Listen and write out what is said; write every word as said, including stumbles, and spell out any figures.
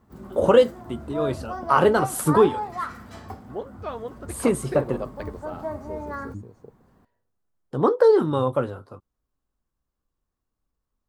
これって言って用意したらあれなのすごいよね。モンタはモンタでセンス光ってるだったけどさ。そうそうそうそう。モンタでもまあわかるじゃん多分。